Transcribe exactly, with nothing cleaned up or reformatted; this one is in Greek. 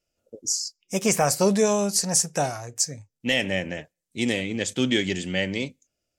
Εκεί στα στούντιο συναισθητά, έτσι. Ναι, ναι, ναι. Είναι, είναι στούντιο γυρισμένη.